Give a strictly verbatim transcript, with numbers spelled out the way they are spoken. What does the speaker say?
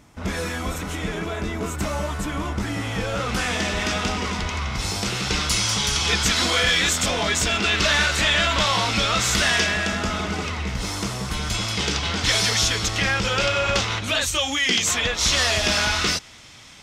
Billy was a kid when he was told to be a man. They took away his toys and they left him on the stand. Get your shit together, let's Louise hit share.